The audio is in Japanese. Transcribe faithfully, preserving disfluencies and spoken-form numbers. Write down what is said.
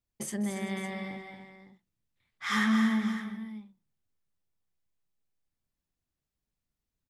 ですね。はい。